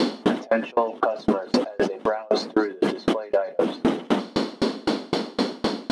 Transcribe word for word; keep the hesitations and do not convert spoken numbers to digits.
potential customers as they browse through the displayed items.